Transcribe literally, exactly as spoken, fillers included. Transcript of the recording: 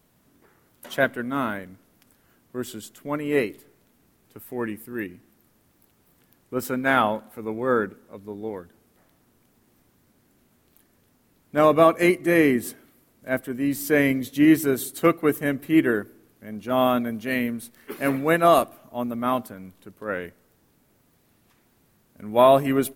chapter nine, verses twenty-eight to forty-three. Listen now for the word of the Lord. Now about eight days after these sayings, Jesus took with him Peter and John and James and went up on the mountain to pray. And while he was